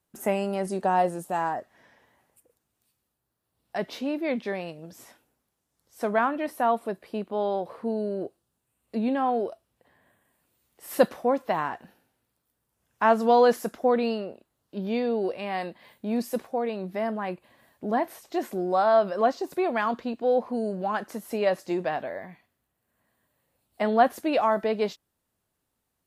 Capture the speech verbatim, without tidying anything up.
saying is, you guys, is that achieve your dreams. Surround yourself with people who, you know, support that, as well as supporting you and you supporting them. Like, let's just love, let's just be around people who want to see us do better. And let's be our biggest